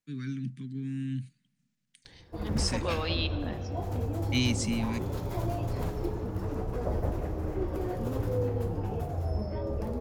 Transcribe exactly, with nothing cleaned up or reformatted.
igual un poco, Es no un sé. poco egoísta eso. Sí, sí, igual.